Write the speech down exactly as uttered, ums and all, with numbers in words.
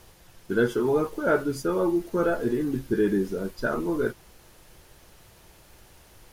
Birashoboka ko yadusaba gukora irindi perereza cyangwa agahita.